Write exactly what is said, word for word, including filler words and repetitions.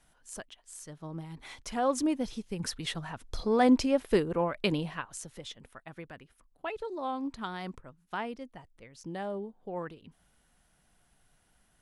such a civil man, tells me that he thinks we shall have plenty of food, or anyhow sufficient for everybody for quite a long time, provided that there's no hoarding.